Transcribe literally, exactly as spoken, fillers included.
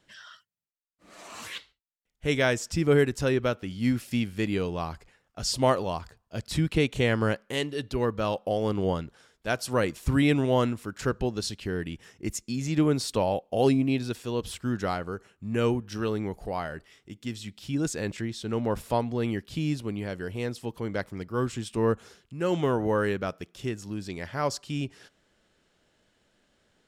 Hey guys, Tivo here to tell you about the Eufy Video Lock, a smart lock, a two K camera, and a doorbell all in one. That's right, three in one for triple the security. It's easy to install. All you need is a Phillips screwdriver, no drilling required. It gives you keyless entry, so no more fumbling your keys when you have your hands full coming back from the grocery store. No more worry about the kids losing a house key.